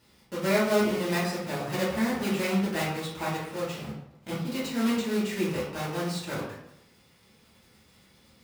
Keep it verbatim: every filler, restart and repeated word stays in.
The railroad in New Mexico had apparently drained the banker's private fortune, and he determined to retrieve it by one stroke.